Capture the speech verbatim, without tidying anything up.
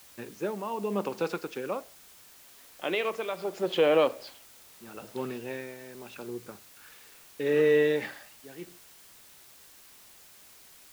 זהו, מה עוד אומר? אתה רוצה לעשות קצת שאלות? אני רוצה לעשות קצת שאלות. יאללה, אז בואו נראה מה שאלו אותה. יריב.